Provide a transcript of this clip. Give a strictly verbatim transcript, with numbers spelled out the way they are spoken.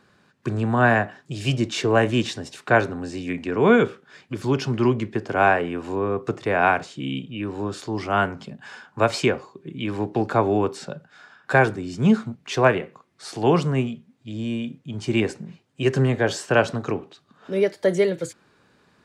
понимая и видя человечность в каждом из ее героев, и в лучшем друге Петра, и в патриархе, и в служанке, во всех, и в полководце. Каждый из них человек, сложный и интересный. И это, мне кажется, страшно круто. Ну, я тут отдельно просто